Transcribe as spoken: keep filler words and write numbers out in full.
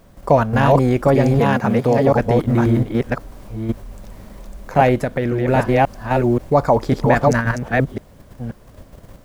ก่อนหน้านี้ก็ยังน่าทำในตัวปกติดีใครจะไปรู้ล่ะฮารู้ว่าเขาคิดแบบนั้น